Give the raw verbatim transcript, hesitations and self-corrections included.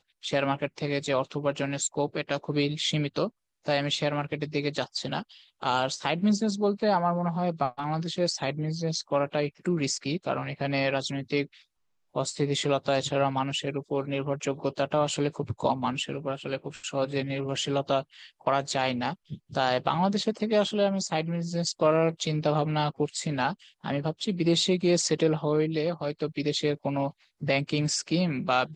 Share market থেকে যে অর্থ উপার্জনের স্কোপ এটা খুবই সীমিত, তাই আমি শেয়ার মার্কেটের দিকে যাচ্ছি না। আর সাইড বিজনেস বলতে আমার মনে হয় বাংলাদেশে সাইড বিজনেস করাটা একটু রিস্কি, কারণ এখানে রাজনৈতিক অস্থিতিশীলতা এছাড়া মানুষের উপর নির্ভরযোগ্যতাটাও আসলে খুব কম, মানুষের উপর আসলে খুব সহজে নির্ভরশীলতা করা যায় না। তাই বাংলাদেশে থেকে আসলে আমি সাইড বিজনেস করার চিন্তা ভাবনা করছি না। আমি ভাবছি বিদেশে গিয়ে সেটেল হইলে হয়তো বিদেশের কোনো ব্যাংকিং স্কিম বা